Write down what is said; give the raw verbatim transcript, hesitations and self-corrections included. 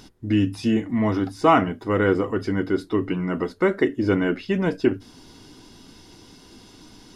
Бійці можуть самі тверезо оцінити ступінь небезпеки і за необхідності